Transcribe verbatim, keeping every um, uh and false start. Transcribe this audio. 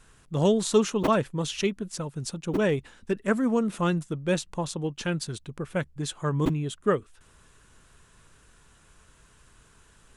The whole social life must shape itself in such a way that everyone finds the best possible chances to perfect this harmonious growth.